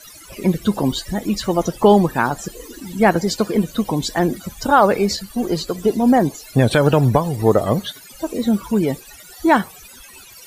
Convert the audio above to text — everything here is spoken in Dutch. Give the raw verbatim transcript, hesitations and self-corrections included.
in de toekomst. Hè? Iets voor wat er komen gaat. Ja, dat is toch in de toekomst. En vertrouwen is, hoe is het op dit moment? Ja, zijn we dan bang voor de angst? Dat is een goeie. Ja,